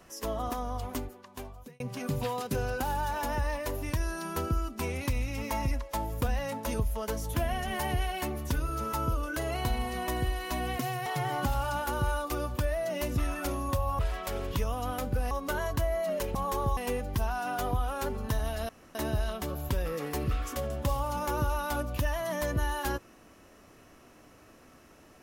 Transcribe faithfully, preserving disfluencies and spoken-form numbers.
Thank you for the life you give. Thank you for the strength to live. I will praise you all your grace, all my day, all my power never fades. What can I